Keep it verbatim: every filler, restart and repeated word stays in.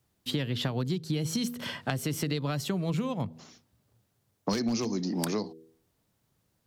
Richard Audier qui assiste à ces célébrations. Bonjour. Oui, bonjour Rudy, bonjour.